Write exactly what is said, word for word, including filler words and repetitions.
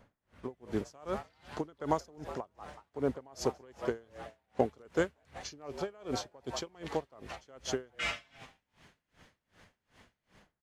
locuri din țară, punem pe masă un plan, punem pe masă proiecte concrete și, în al treilea rând, și poate cel mai important, ceea ce